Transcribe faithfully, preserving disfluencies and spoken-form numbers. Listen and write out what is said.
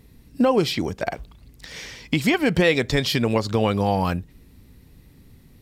No issue with that. If you haven't been paying attention to what's going on